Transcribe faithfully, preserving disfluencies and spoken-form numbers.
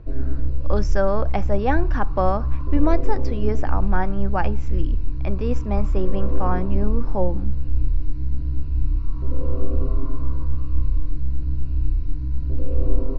Also, as a young couple, we wanted to use our money wisely, and this meant saving for a new home.